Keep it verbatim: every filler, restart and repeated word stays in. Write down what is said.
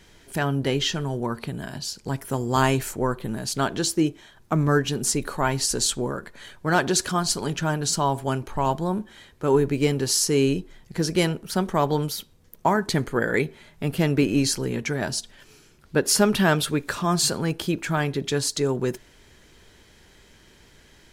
foundational work in us, like the life work in us, not just the emergency crisis work. We're not just constantly trying to solve one problem, but we begin to see, because again, some problems are temporary and can be easily addressed. But sometimes we constantly keep trying to just deal with